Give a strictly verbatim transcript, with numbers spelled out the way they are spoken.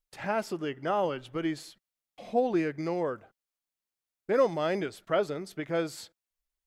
tacitly acknowledged, but he's wholly ignored. They don't mind his presence because